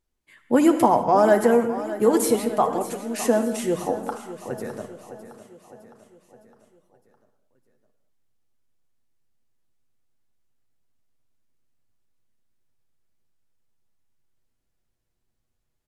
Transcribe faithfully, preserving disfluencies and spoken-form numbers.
我有宝宝了，就是尤其是宝宝出生之后吧，我觉得。